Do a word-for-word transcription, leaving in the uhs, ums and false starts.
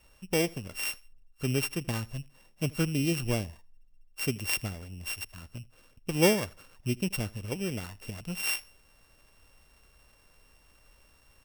For both of us. For Mister Popham, and for me as well, said the smiling Missus Popham. But, Laura, we can talk it over now, can't we?